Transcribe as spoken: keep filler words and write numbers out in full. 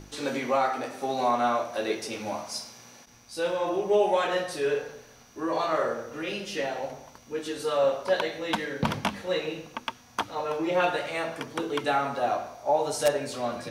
It's going to be rocking it full on out at eighteen watts. So uh, we'll roll right into it. We're on our green channel, which is uh, technically your clean. Um, and we have the amp completely downed out. All the settings are on